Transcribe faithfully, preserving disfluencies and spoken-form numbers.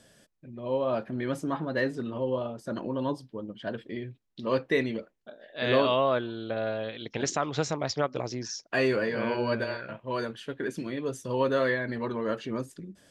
اللي هو كان بيمثل مع احمد عز، اللي هو سنه اولى نصب ولا مش عارف ايه، اللي هو التاني بقى. اللي اه، هو آه، ال- اللي كان لسه عامل مسلسل مع ياسمين عبد العزيز. ايوه ايوه، هو ده آه هو ده مش فاكر اسمه ايه، بس هو ده يعني برضه ما بيعرفش يمثل.